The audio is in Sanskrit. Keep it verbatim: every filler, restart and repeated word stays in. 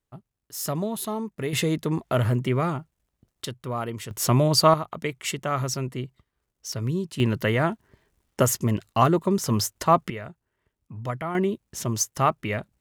समोसां प्रेषयितुम् अर्हन्ति वा? चत्वारिंशत् समोसाः अपेक्षिताः सन्ति। समीचीनतया तस्मिन् आलुकं संस्थाप्य बटाणि संस्थाप्य